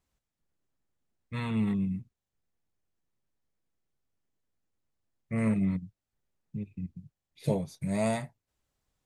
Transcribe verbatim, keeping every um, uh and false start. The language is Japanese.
うん。うん。うん。そうですね。